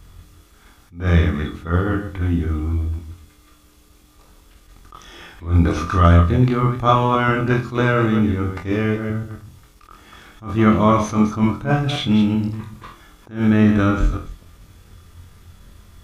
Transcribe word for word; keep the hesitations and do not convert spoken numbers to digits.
they refer to you. When describing your power and declaring your care, of your awesome compassion, they made us